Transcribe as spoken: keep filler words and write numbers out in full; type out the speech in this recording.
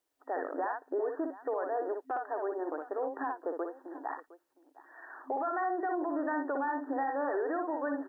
약 오십조 원에 육박하고 있는 것으로 파악되고 있습니다. 오바마 행정부 기간 동안 지난해 의료 부분